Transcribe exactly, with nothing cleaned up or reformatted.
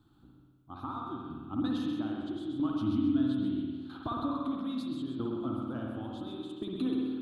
I have. I miss you guys just as much as you miss me. But I've got good reasons to, though, unfortunately. It's been good.